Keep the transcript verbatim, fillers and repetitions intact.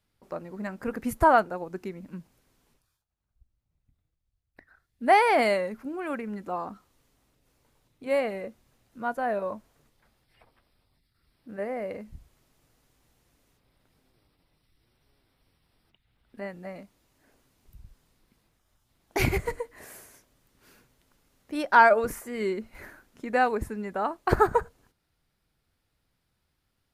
것도 아니고 그냥 그렇게 비슷하다고 느낌이. 음. 네, 국물 요리입니다. 예, 맞아요. 네, 네, 네. 브로c 기대하고 있습니다.